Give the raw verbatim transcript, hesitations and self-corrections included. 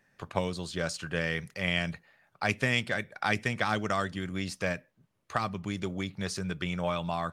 proposals yesterday. And I think I, I think I would argue at least that probably the weakness in the bean oil market